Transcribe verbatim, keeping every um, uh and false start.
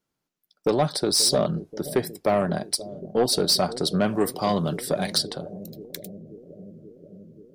The latter's son, the fifth Baronet, also sat as Member of Parliament for Exeter.